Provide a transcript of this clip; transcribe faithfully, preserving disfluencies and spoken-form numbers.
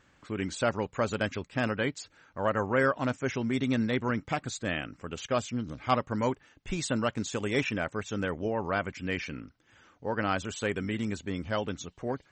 including several presidential candidates, are at a rare unofficial meeting in neighboring Pakistan for discussions on how to promote peace and reconciliation efforts in their war-ravaged nation. Organizers say the meeting is being held in support